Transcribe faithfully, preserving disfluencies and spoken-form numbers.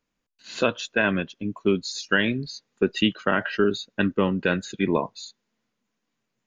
Such damage includes strains, fatigue fractures, and bone density loss.